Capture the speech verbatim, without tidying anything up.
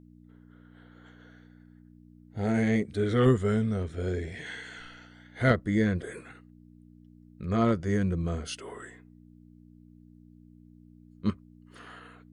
I ain't deserving of a happy ending. Not at the end of my story.